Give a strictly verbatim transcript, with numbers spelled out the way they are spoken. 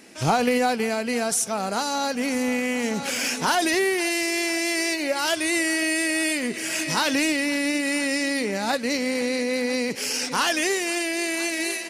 علي علي علي أصغر علي علي علي علي علي علي